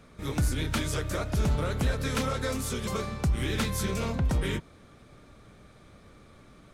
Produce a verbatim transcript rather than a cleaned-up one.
Цветы заката, проклятый ураган судьбы, верите нам.